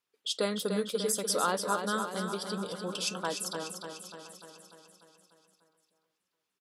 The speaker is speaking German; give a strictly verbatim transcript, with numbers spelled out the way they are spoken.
stellen für mögliche Sexualpartner einen wichtigen erotischen Reiz dar.